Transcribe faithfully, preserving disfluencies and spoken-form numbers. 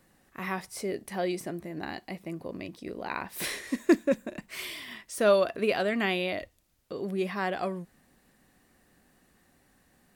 I have to tell you something that I think will make you laugh. So the other night we had a